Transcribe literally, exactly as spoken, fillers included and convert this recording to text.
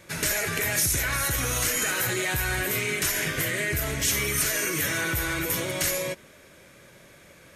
Perché siamo italiani e non ci fermiamo.